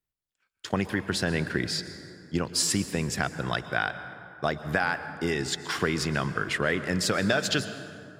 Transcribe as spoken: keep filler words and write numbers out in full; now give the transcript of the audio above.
twenty-three percent increase. You don't see things happen like that. Like that is crazy numbers, right? And so, and that's just